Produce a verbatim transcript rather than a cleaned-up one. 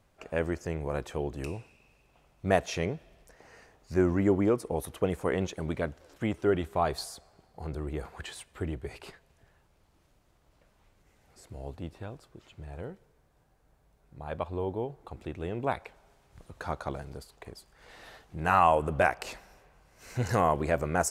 Everything what I told you. Matching. The rear wheels also twenty-four inch, and we got three thirty-fives on the rear, which is pretty big. Small details which matter. Maybach logo completely in black. A car color in this case. Now the back. Oh, we have a massive